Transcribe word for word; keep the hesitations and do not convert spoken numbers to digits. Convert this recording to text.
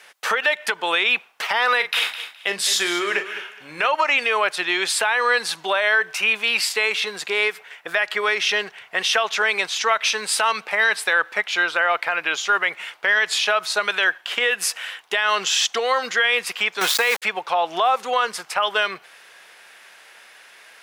Predictably, panic ensued. Nobody knew what to do. Sirens blared. T V stations gave evacuation and sheltering instructions. Some parents, there are pictures, they're all kind of disturbing. Parents shoved some of their kids down storm drains to keep them safe. People called loved ones to tell them